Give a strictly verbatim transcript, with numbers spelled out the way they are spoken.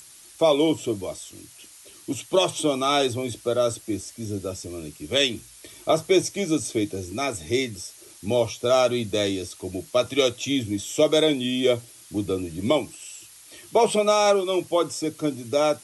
falou sobre o assunto. Os profissionais vão esperar as pesquisas da semana que vem. As pesquisas feitas nas redes mostraram ideias como patriotismo e soberania mudando de mãos. Bolsonaro não pode ser candidato